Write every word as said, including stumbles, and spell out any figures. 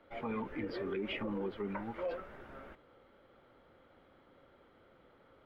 Foil insulation was removed.